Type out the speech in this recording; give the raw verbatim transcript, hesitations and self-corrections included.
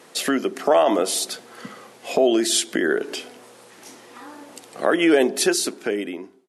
through the promised Holy Spirit. Are you anticipating